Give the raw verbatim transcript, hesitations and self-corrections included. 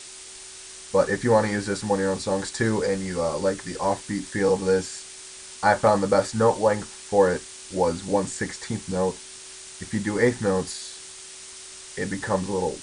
But if you want to use this in one of your own songs too, and you uh, like the offbeat feel of this, I found the best note length for it was one sixteenth note. If you do eighth notes, it becomes a little